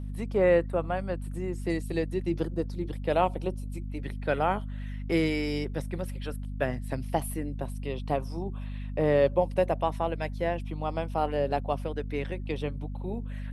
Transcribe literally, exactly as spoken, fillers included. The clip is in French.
Tu dis que toi-même, tu dis c'est c'est le dieu des bri- de tous les bricoleurs. Fait que là, tu dis que tu es bricoleur. Et parce que moi, c'est quelque chose qui, ben, ça me fascine parce que je t'avoue, euh, bon, peut-être à part faire le maquillage, puis moi-même faire le- la coiffure de perruque que j'aime beaucoup.